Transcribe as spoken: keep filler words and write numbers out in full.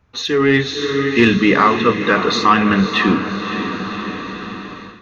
series, he'll be out of that assignment too.